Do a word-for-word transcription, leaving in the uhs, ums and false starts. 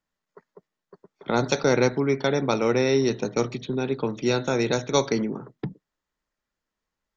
Frantziako Errepublikaren baloreei eta etorkizunari konfiantza adierazteko keinua.